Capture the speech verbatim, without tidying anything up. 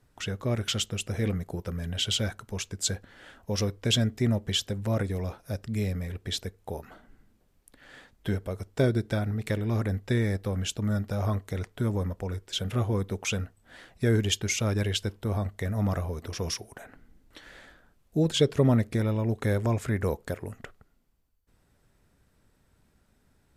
kahdeksastoista helmikuuta mennessä sähköpostitse osoitteeseen tino piste varjola ät gmail piste com. Työpaikat täytetään, mikäli Lahden T E-toimisto myöntää hankkeelle työvoimapoliittisen rahoituksen ja yhdistys saa järjestettyä hankkeen omarahoitusosuuden. Uutiset romanikielellä lukee Walfrid Åkerlund.